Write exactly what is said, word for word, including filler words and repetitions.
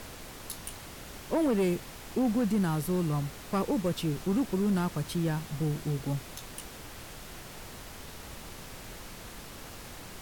O nwere ugwu dị n'azụ ụlọ m. Kwa ụbọchị urukwuru na-akwachi ya bụ ugwu.